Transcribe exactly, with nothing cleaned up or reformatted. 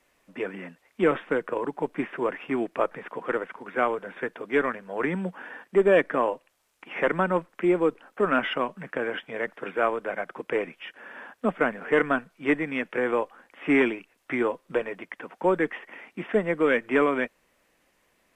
objavljen i ostaje kao rukopis u arhivu Papinsko-hrvatskog zavoda Svetog Jeronima u Rimu, gdje ga je kao i Hermanov prijevod pronašao nekadašnji rektor zavoda Ratko Perić. No Franjo Herman jedini je preveo cijeli Pio Benediktov kodeks i sve njegove dijelove